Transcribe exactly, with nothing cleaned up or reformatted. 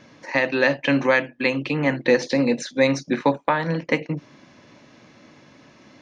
head left and right blinking and testing its wings before finally taking